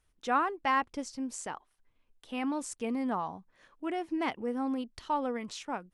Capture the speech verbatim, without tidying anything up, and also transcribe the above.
John Baptist himself, camel skin and all, would have met with only tolerant shrug